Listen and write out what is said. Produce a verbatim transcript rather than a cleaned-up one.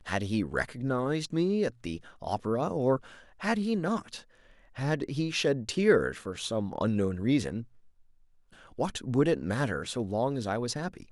Had he recognized me at the opera, or had he not? Had he shed tears for some unknown reason? What would it matter so long as I was happy?